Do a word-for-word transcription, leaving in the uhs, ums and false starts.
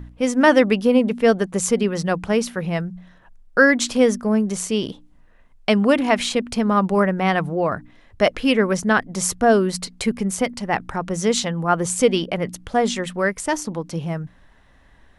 His mother, beginning to feel that the city was no place for him, urged his going to sea, and would have shipped him on board a man of war, but Peter was not disposed to consent to that proposition while the city and its pleasures were accessible to him.